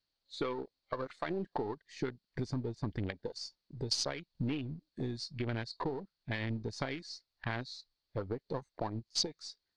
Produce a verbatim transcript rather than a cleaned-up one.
So our final code should resemble something like this. The site name is given as core and the size has a width of zero point six